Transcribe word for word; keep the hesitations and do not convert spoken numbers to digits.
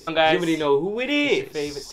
Guys, you already know who it is. Favorite